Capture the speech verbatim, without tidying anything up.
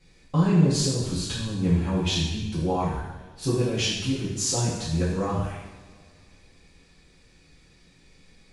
I myself was telling him how he should heat the water, so that I should give its sight to the other eye.